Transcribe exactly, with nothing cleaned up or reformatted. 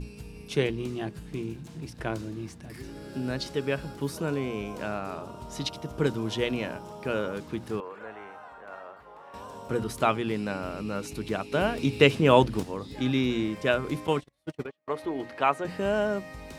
чели някакви изказвания и статии. Значи те бяха пуснали а, всичките предложения, къ, които нали, а, предоставили на, на студията и техния отговор. Или тя и в повечето случаи беше просто отказаха